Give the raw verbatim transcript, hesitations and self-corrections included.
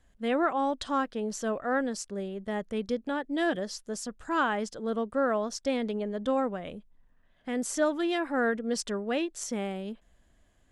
They were all talking so earnestly that they did not notice the surprised little girl standing in the doorway, and Sylvia heard Mister Waite say,